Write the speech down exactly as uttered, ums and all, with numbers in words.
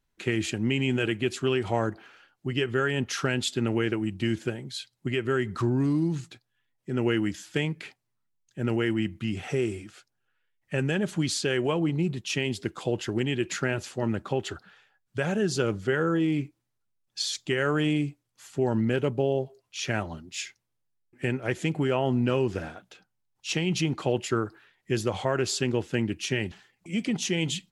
meaning that it gets really hard. We get very entrenched in the way that we do things. We get very grooved in the way we think and the way we behave. And then if we say, well, we need to change the culture, we need to transform the culture, that is a very scary, formidable challenge. And I think we all know that. Changing culture is the hardest single thing to change. You can change